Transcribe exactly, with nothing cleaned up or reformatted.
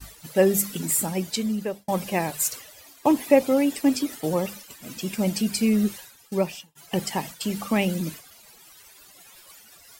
Close Inside Geneva podcast. On February twenty-fourth, twenty twenty-two, Russia attacked Ukraine.